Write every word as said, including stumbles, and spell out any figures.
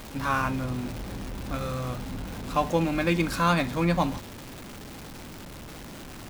ทานมึงเออเขากลัวมึงไม่ได้กินข้าวเห็นช่วงนี้ผม